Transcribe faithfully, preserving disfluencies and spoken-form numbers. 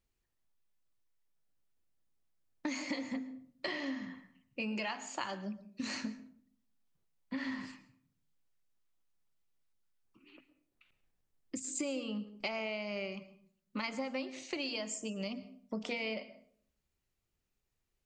Engraçado. Sim, é... mas é bem fria, assim, né? Porque